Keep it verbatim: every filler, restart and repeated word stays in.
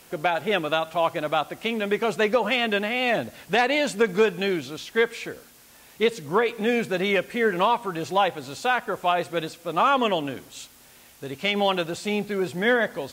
about Him without talking about the kingdom, because they go hand in hand. That is the good news of Scripture. It's great news that He appeared and offered His life as a sacrifice, but it's phenomenal news that He came onto the scene through His miracles.